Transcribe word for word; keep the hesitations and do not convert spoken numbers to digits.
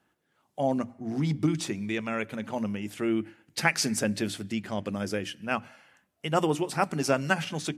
on rebooting the American economy through tax incentives for decarbonization. Now, in other words, what's happened is our national security